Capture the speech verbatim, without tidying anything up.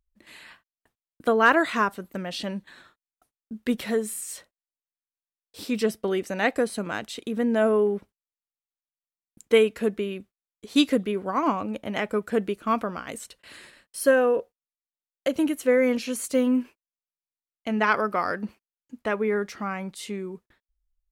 the latter half of the mission, because he just believes in Echo so much, even though they could be, he could be wrong and Echo could be compromised. So I think it's very interesting in that regard that we are trying to